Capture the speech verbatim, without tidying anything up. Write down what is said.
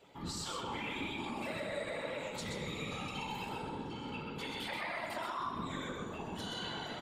So be it. It can't harm you.